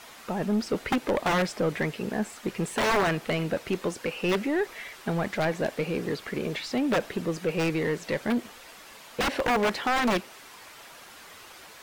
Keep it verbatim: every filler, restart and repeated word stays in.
buy them. So people are still drinking this. We can say one thing, but people's behavior and what drives that behavior is pretty interesting, but people's behavior is different. If over time we